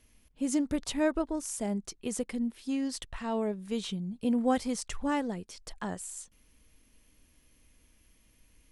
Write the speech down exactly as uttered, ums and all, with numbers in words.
His imperturbable scent is a confused power of vision in what is twilight to us.